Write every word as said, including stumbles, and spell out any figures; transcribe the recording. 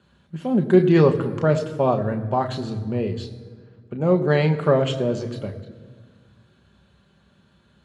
We found a good deal of compressed fodder and boxes of maize, but no grain crushed as expected.